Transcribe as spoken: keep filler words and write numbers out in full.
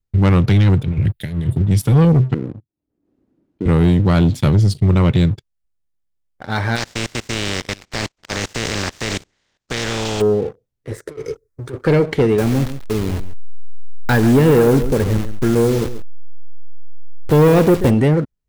Bueno, técnicamente no era Kang el Conquistador, pero, pero igual, ¿sabes? Es como una variante. Ajá, sí, sí, sí, el Kang aparece en la serie. Pero es que yo creo que, digamos, que a día de hoy, por ejemplo, todo va a depender